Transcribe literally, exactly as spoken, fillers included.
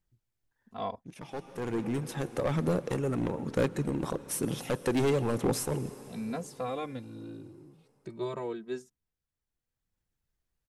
اه. مش هحط الرجلين في حتة واحدة الا لما ابقى متأكد ان خلاص الحتة دي هي اللي هتوصلني. الناس في عالم التجارة والبيزنس